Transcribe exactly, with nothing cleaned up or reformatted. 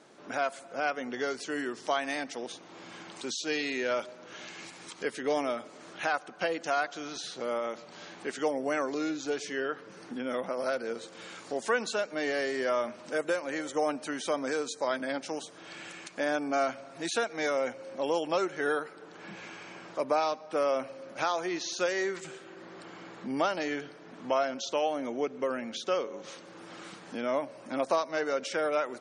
have, having to go through your financials to see uh, if you're going to have to pay taxes, uh, if you're going to win or lose this year. You know how that is. Well, a friend sent me a, uh, evidently he was going through some of his financials, and uh, he sent me a, a little note here about uh, how he saved money by installing a wood-burning stove. You know, and I thought maybe I'd share that with